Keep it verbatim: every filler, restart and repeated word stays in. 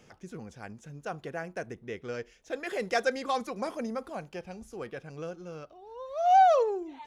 ที่สุดของฉันฉันจำแกได้ตั้งแต่เด็กๆเลยฉันไม่เห็นแกจะมีความสุขมากกว่านี้มาก่อนแกทั้งสวยแกทั้งเลิศเลอ